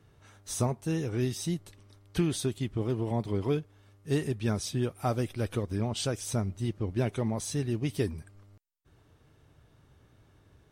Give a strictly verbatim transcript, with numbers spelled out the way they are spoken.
Santé, réussite, tout ce qui pourrait vous rendre heureux et, et bien sûr avec l'accordéon chaque samedi pour bien commencer les week-ends.